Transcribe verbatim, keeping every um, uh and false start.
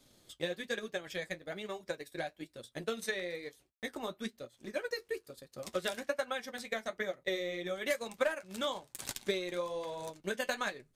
Y a Twistos le gusta la mayoría de gente, pero a mí no me gusta la textura de Twistos. Entonces, es como Twistos. Literalmente es Twistos esto. O sea, no está tan mal, yo pensé que iba a estar peor. Eh, ¿Lo volvería a comprar? No. Pero no está tan mal.